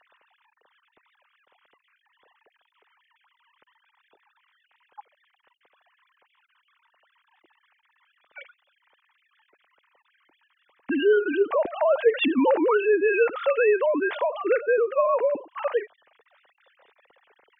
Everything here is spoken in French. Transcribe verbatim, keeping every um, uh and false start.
Effectivement, moi j'ai déjà travaillé dans des centres d'appel auparavant.